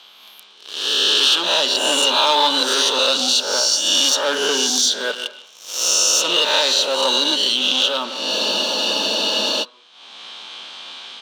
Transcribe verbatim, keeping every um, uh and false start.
And how long is this button pressed? It's hard to grip. Some of the pipes have a limit that you can jump.